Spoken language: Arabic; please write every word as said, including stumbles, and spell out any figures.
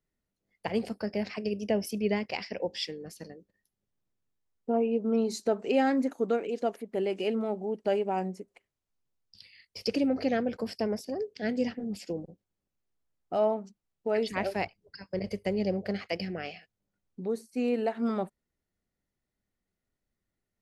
تعالي نفكر كده في حاجة جديدة وسيبي ده كآخر اوبشن مثلا. طيب ماشي. طب ايه عندك خضار ايه؟ طب في التلاجة ايه الموجود طيب عندك؟ تفتكري ممكن اعمل كفتة مثلا؟ عندي لحمة مفرومة. اه مش كويس اوي. عارفة ايه المكونات التانية اللي ممكن احتاجها معاها. بصي اللحمة